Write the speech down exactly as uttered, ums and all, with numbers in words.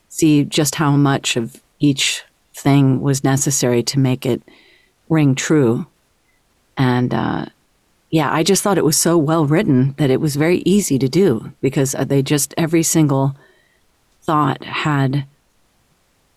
see just how much of each thing was necessary to make it ring true. And uh, yeah, I just thought it was so well written that it was very easy to do, because they just, every single thought had